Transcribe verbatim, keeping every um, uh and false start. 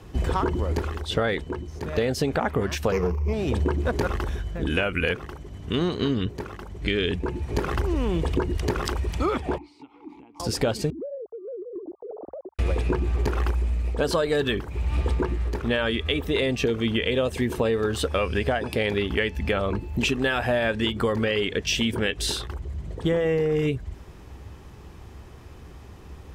Cockroaches. That's right. Dancing cockroach flavored. Lovely. Mm-mm. Good. It's disgusting. That's all you gotta do. Now, you ate the anchovy, you ate all three flavors of the cotton candy, you ate the gum. You should now have the gourmet achievements. Yay!